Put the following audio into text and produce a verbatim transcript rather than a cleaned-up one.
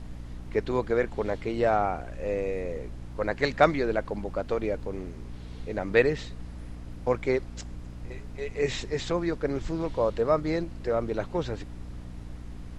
que tuvo que ver con aquella eh, con aquel cambio de la convocatoria con, en Amberes, porque es, es obvio que en el fútbol cuando te van bien, te van bien las cosas.